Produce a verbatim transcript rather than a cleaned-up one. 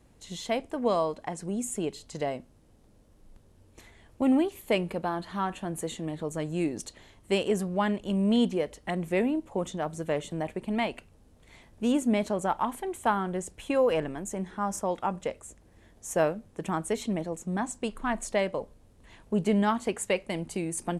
to shape the world as we see it today. When we think about how transition metals are used, there is one immediate and very important observation that we can make. These metals are often found as pure elements in household objects, so the transition metals must be quite stable. We do not expect them to spontaneously